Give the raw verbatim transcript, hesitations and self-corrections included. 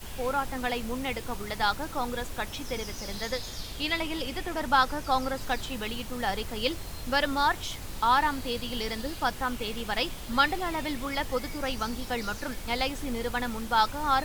போராட்டங்களை முன்னெடுக்க உள்ளதாக காங்கிரஸ் கட்சி தெரிவித்திருந்தது. இந்நிலையில் இது தொடர்பாக காங்கிரஸ் கட்சி வெளியிட்டுள்ள அறிக்கையில், வரும் மார்ச் ஆறாம் தேதியில் இருந்து பத்தாம் தேதி வரை மண்டல அளவில் உள்ள பொதுத்துறை வங்கிகள் மற்றும் எல் ஐ சி நிறுவனம் முன்பாக